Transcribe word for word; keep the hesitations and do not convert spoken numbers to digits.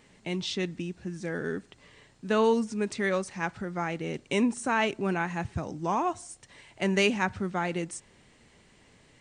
and should be preserved. Those materials have provided insight when I have felt lost, and they have provided